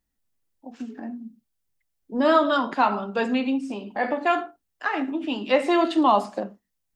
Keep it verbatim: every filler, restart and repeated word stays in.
Não, não, calma, dois mil e vinte e cinco. É porque eu... Ah, enfim, esse é o último Oscar.